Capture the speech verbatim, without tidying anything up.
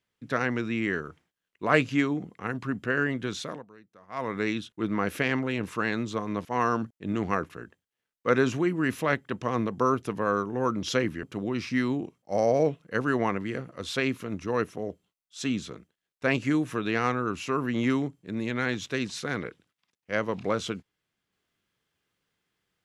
time of the year. Like you, I'm preparing to celebrate the holidays with my family and friends on the farm in New Hartford. But as we reflect upon the birth of our Lord and Savior, to wish you all, every one of you, a safe and joyful season. Thank you for the honor of serving you in the United States Senate. Have a blessed